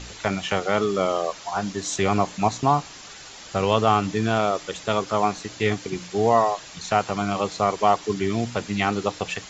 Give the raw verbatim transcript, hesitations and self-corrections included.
كان شغال آه، مهندس صيانة في مصنع. فالوضع عندنا بشتغل طبعا ست أيام في الأسبوع، من الساعة تمانية لغاية الساعة أربعة كل يوم، فالدنيا عندي ضغطة بشكل